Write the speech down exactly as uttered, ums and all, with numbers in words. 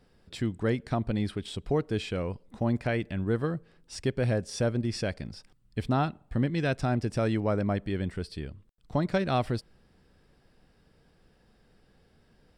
Two great companies which support this show, CoinKite and River, skip ahead seventy seconds. If not, permit me that time to tell you why they might be of interest to you. CoinKite offers